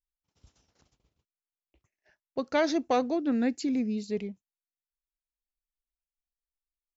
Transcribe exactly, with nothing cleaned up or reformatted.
покажи погоду на телевизоре